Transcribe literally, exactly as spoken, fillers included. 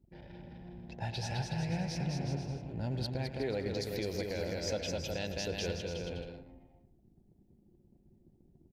Did that just happen, I guess? I don't know. And I'm just back here, like it just feels like a, such an event, such a...